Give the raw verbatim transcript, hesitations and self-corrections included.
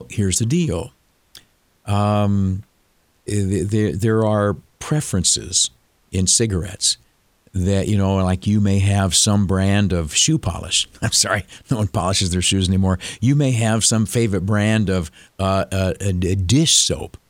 here's the deal. Um, there, there are preferences in cigarettes that, you know, like you may have some brand of shoe polish. I'm sorry, no one polishes their shoes anymore. You may have some favorite brand of uh, uh, a dish soap.